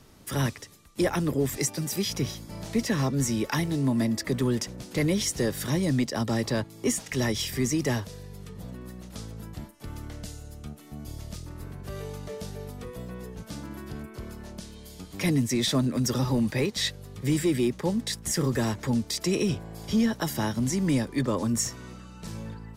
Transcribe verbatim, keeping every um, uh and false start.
fragt. Ihr Anruf ist uns wichtig. Bitte haben Sie einen Moment Geduld. Der nächste freie Mitarbeiter ist gleich für Sie da. Kennen Sie schon unsere Homepage w w w punkt zurga punkt de? Hier erfahren Sie mehr über uns.